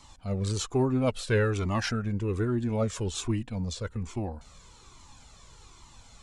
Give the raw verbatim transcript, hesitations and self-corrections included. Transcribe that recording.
I was escorted upstairs and ushered into a very delightful suite on the second floor.